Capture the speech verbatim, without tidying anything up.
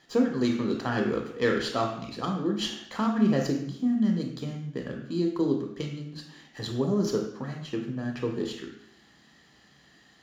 Certainly from the time of Aristophanes onwards, comedy has again and again been a vehicle of opinions as well as a branch of natural history.